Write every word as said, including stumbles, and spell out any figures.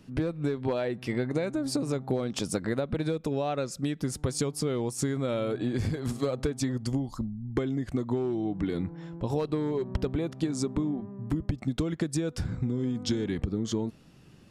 Бедные байки, когда это все закончится, когда придет Лара Смит и спасет своего сына и, от этих двух больных на голову, блин. Походу, таблетки забыл выпить не только дед, но и Джерри, потому что он